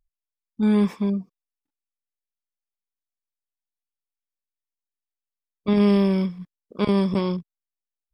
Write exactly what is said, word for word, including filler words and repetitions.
Mhm. Mm. Mhm.